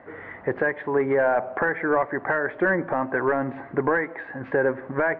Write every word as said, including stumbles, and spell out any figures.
It's actually uh, pressure off your power steering pump that runs the brakes instead of vacuum.